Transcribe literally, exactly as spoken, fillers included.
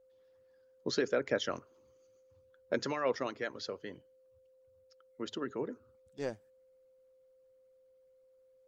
We'll see if that'll catch on. And tomorrow I'll try and count myself in. Are we still recording? Yeah.